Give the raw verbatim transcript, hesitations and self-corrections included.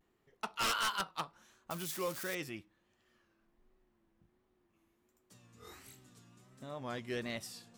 I'm just going crazy. Oh my goodness.